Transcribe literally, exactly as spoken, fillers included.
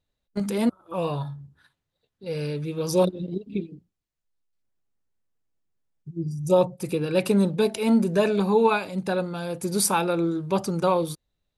انت هنا اه آه، بيبقى ظاهر ليك. بالظبط كده. لكن الباك اند ده اللي هو انت لما تدوس على البutton ده،